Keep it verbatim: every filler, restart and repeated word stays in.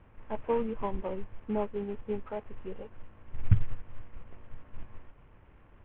I told you, homeboy, Melvin is being prosecuted.